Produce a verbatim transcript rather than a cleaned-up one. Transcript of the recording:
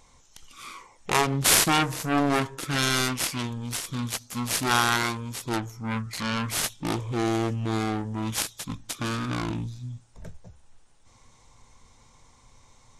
On several occasions his designs have reduced the homeowners to tears.